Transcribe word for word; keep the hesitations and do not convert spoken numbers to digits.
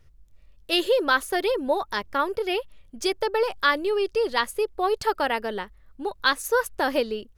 ଏହି ମାସରେ ମୋ ଆକାଉଣ୍ଟରେ ଯେତେବେଳେ ଆନ୍ୟୁଇଟି ରାଶି ପଇଠ କରାଗଲା, ମୁଁ ଆଶ୍ୱସ୍ତ ହେଲି।